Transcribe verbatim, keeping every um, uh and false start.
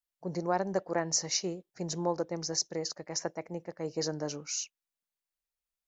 Continuaren decorant-se així fins molt de temps després que aquesta tècnica caigués en desús.